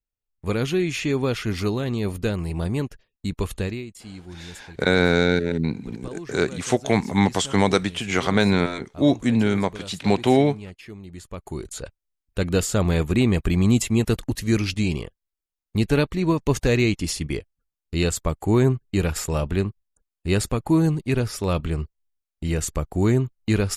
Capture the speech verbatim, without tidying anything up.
выражающее ваши желания в данный момент, и повторяйте его несколько раз. Euh, il faut qu'on, parce que moi d'habitude je ramène ou une ma petite moto. Ни о чем не беспокоиться. Тогда самое время применить метод утверждения. Неторопливо повторяйте себе: я спокоен и расслаблен, я спокоен и расслаблен, я спокоен и расслаблен.